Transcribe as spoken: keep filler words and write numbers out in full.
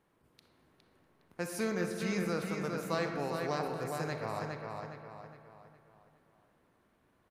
As soon as Jesus and the disciples left the synagogue,